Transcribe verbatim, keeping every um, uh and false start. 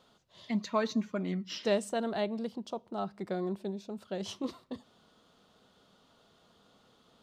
Enttäuschend von ihm. Der ist seinem eigentlichen Job nachgegangen, finde ich schon frech.